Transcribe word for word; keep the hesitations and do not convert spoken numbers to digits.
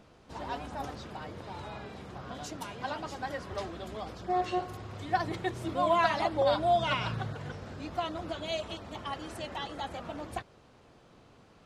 阿里山去买一下，我去买一下。阿拉妈讲那些除了会的，我要去。伊拉这是我啊，来摸我啊！伊讲侬搿个一阿里山讲伊拉侪拨侬扎。